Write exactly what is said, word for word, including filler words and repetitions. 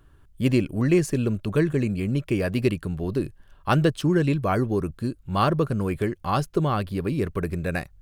இதில் உள்ளே செல்லும் துகள்களின் எண்ணிக்கை அதிகரிக்கும் போது அந்தச் சூழலில் வாழ்வோருக்கு மார்பக நோய்கள், ஆஸ்துமா ஆகியவை ஏற்படுகின்றன.